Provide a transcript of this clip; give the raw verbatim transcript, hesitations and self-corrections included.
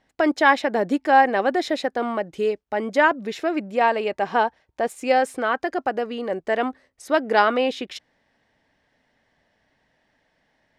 पञ्चाशदधिक नवदशशतं मध्ये पञ्जाब् विश्वविद्यालयतः तस्य स्नातकपदवीनन्तरं स्वग्रामे शिक्षां समाप्तवान्।